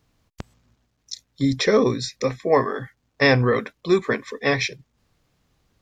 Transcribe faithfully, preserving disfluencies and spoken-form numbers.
He chose the former and wrote "Blueprint for Action".